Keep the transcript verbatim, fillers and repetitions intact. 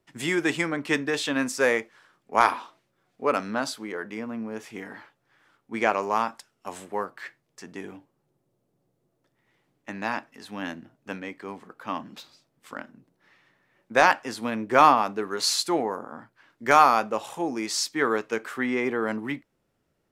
view the human condition and say, wow, what a mess we are dealing with here. We got a lot of work to do. And that is when the makeover comes, friend. That is when God, the restorer, God, the Holy Spirit, the creator and re